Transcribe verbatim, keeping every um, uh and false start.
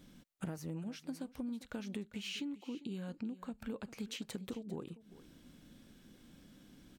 Разве можно запомнить каждую песчинку и одну каплю отличить от другой?